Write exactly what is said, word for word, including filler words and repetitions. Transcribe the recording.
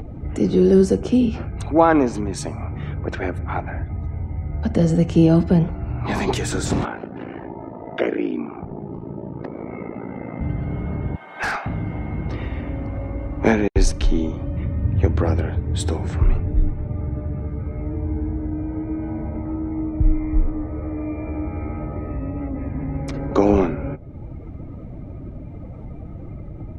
Did you lose a key? One is missing, but we have others. What does the key open? You think you're so smart? Karim. Now, where is the key your brother stole from me? Go on.